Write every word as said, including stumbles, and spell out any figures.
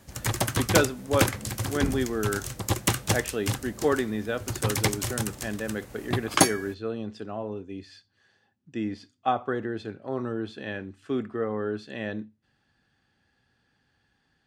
because what when we were actually recording these episodes, it was during the pandemic, but you're going to see a resilience in all of these these operators and owners and food growers and